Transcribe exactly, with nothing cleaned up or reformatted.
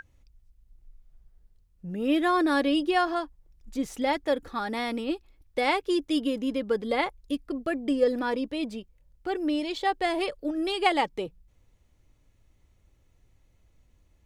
में र्हाना रेही गेआ हा जिसलै तरखानै ने तैऽ कीती गेदी दे बदलै इक बड्डी अलमारी भेजी पर मेरे शा पैहे उन्ने गै लैते।